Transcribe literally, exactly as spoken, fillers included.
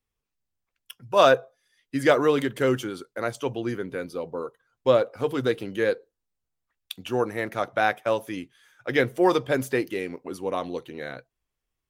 But he's got really good coaches, and I still believe in Denzel Burke. But hopefully they can get Jordan Hancock back healthy. Again, for the Penn State game is what I'm looking at.